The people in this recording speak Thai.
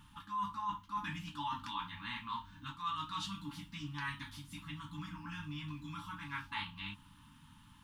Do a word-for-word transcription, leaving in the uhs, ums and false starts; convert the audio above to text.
ก็ก็ก็เป็นพิธีกรก่อนอย่างแรกเนาะแล้วก็แล้วก็ช่วยกูคิดตีงานกับคิดซีเควนต์มันกูไม่รู้เรื่องนี้มึงกูไม่ค่อยไปงานแต่งไง